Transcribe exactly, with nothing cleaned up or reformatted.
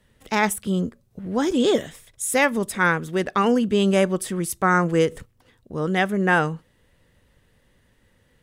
asking, what if, several times, with only being able to respond with, we'll never know.